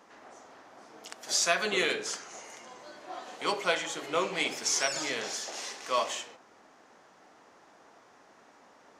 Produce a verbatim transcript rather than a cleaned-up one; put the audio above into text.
For seven years. Your pleasure to have known me for seven years. Gosh.